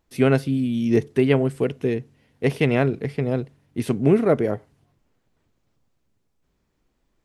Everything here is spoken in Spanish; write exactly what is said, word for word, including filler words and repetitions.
explosión así y destella muy fuerte. Es genial, es genial. Y son muy rápidas.